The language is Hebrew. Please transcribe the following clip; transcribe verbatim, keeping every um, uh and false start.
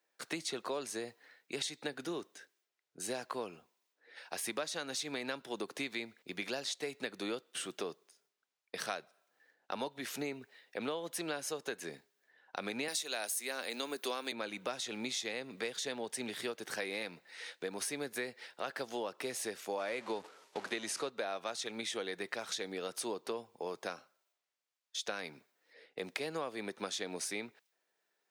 תחתית של כל זה, יש התנגדות. זה הכל. הסיבה שאנשים אינם פרודוקטיביים היא בגלל שתי התנגדויות פשוטות. אחד, עמוק בפנים הם לא רוצים לעשות את זה. המניע של העשייה אינו מתואם עם הליבה של מי שהם ואיך שהם רוצים לחיות את חייהם, והם עושים את זה רק עבור הכסף או האגו, או כדי לזכות באהבה של מישהו על ידי כך שהם ירצו אותו או אותה. שתיים, הם כן אוהבים את מה שהם עושים,